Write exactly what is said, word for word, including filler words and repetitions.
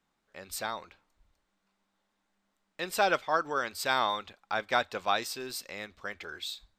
and sound. Inside of hardware and sound, I've got devices and printers.